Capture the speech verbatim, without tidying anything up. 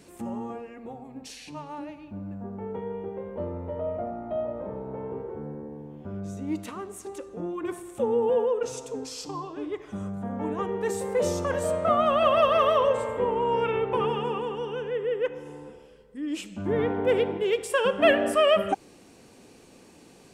Vollmondschein. Sie tanzet ohne Furcht und Scheu, wohl an des Fischers Haus vorbei. Ich bin die nächste Minze.